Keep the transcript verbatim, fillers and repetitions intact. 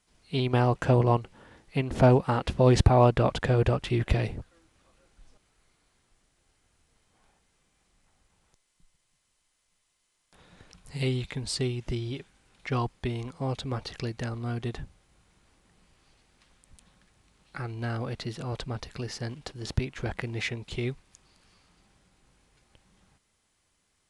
email colon info at voicepower dot co dot uk. Here you can see the job being automatically downloaded, and now it is automatically sent to the speech recognition queue.